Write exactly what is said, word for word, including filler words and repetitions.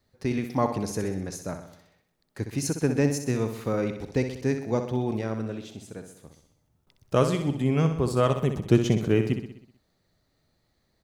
или в малки населени места. Какви са тенденциите в ипотеките, когато нямаме налични средства? Тази година пазарът на ипотечен кредит